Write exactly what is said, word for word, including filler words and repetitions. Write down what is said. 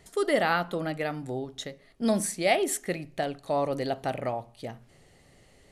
Sfoderato una gran voce: non si è iscritta al coro della parrocchia.